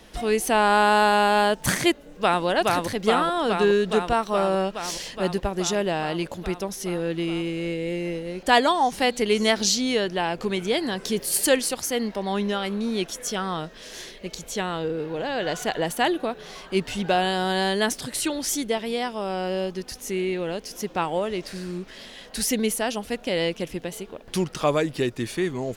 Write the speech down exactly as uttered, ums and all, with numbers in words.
J'ai trouvé ça très Bah voilà, très très bien, bah, de, de, bah, par, bah, bah, bah, de par déjà la, les compétences et euh, les talents en fait et l'énergie de la comédienne qui est seule sur scène pendant une heure et demie et qui tient, euh, et qui tient euh, voilà, la, la salle quoi. Et puis bah, l'instruction aussi derrière euh, de toutes ces, voilà, toutes ces paroles et tout, tous ces messages en fait qu'elle, qu'elle fait passer quoi. Tout le travail qui a été fait, bon,